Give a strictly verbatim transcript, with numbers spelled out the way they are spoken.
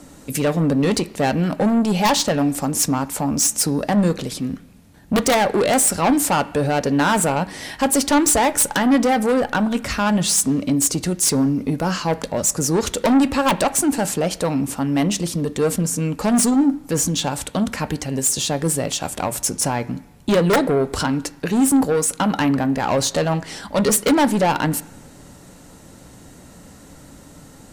wiederum benötigt werden, um die Herstellung von Smartphones zu ermöglichen. Mit der U S-Raumfahrtbehörde NASA hat sich Tom Sachs eine der wohl amerikanischsten Institutionen überhaupt ausgesucht, um die paradoxen Verflechtungen von menschlichen Bedürfnissen, Konsum, Wissenschaft und kapitalistischer Gesellschaft aufzuzeigen. Ihr Logo prangt riesengroß am Eingang der Ausstellung und ist immer wieder an